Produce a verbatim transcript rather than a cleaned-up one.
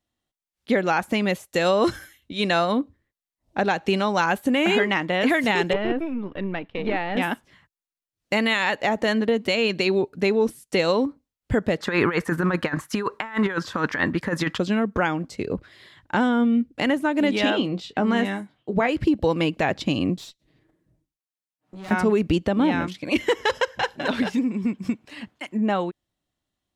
your last name is still, you know, a Latino last name. Hernandez. Hernandez. In my case. Yes. Yeah. And at, at the end of the day, they will they will still perpetuate racism against you and your children because your children are brown too. Um, and it's not going to yep. change unless yeah. white people make that change. Yeah. Until we beat them up. Yeah. No, I'm just kidding. No.